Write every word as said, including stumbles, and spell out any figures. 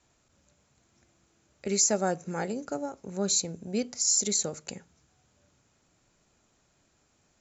рисовать маленького восемь бит с рисовки